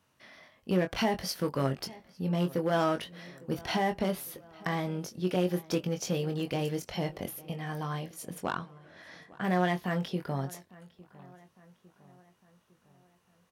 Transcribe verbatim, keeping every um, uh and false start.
You're a purposeful God. You made the world with purpose, and you gave us dignity when you gave us purpose in our lives as well. And I want to thank you, God.